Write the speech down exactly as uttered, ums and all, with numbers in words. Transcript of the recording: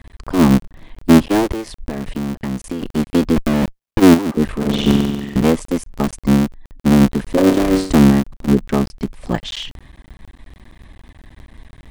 Come, inhale this perfume and see if it develops more refreshing, less disgusting than to fill your stomach with roasted flesh.